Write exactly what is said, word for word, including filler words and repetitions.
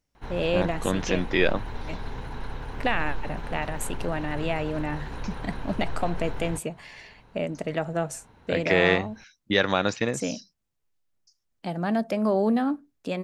de él, Ah, así que, consentida. eh, claro, claro, así que bueno, había ahí una, una competencia entre los dos, Ok. pero ¿Y hermanos sí. tienes? Hermano tengo uno, tiene